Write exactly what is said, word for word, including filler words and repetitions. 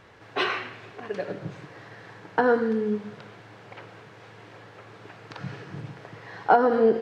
Pardon. Um, um,